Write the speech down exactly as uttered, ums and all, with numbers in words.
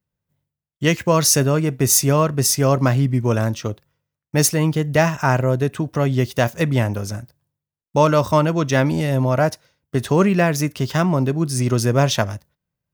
یک بار صدای بسیار بسیار مهیبی بلند شد، مثل اینکه ده اراده توپ را یک دفعه بیاندازند. بالاخانه و جمیع عمارت به طوری لرزید که کم مانده بود زیر و زبر شود.